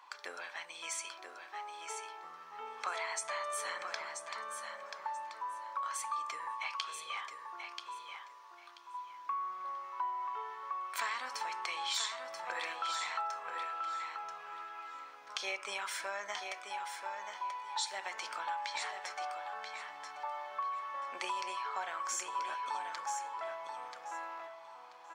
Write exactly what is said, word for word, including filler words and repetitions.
Dőlve nézi, dőlve nézi, paráztát szánt, paráztát szánt, az idő ekéje, ekéje. Fáradt vagy te is, öreg barátom, öreg barátom. Kérdi a földet, kérdi a földet, s levetik alapját, levetik alapját. Déli harangszóra indul.